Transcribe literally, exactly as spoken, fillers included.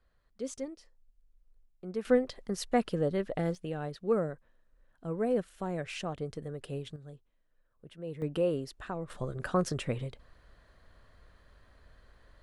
Distant, indifferent, and speculative as the eyes were, a ray of fire shot into them occasionally, which made her gaze powerful and concentrated.